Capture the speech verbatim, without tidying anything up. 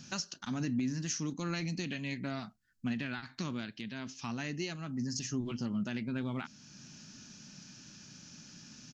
just আমাদের বিজনেসটা শুরু করার আগে কিন্তু এটা নিয়ে একটা মানে এটা রাখতে হবে আর কি, এটা ফালাই দিয়ে আমরা বিজনেসটা শুরু করতে পারবো না, তাহলে কিন্তু দেখবো আবার